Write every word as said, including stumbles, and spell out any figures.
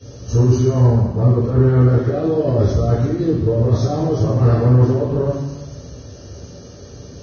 Solución, cuando termine el mercado, está aquí, lo abrazamos, amarramos nosotros.